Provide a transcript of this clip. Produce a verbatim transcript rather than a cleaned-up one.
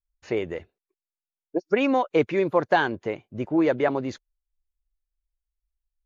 fede. Il primo e più importante di cui abbiamo discusso